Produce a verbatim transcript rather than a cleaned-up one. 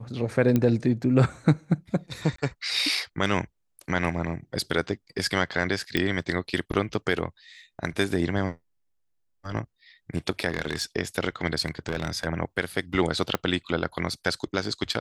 referente al título. Mano, mano, mano, espérate, es que me acaban de escribir y me tengo que ir pronto, pero antes de irme, mano, necesito que agarres esta recomendación que te voy a lanzar, mano. Perfect Blue, es otra película, ¿la conoces? ¿Te has escu- ¿La has escuchado?